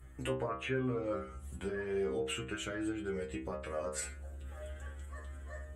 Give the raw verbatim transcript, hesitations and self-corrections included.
Într-o parcelă de opt sute șaizeci de metri pătrați,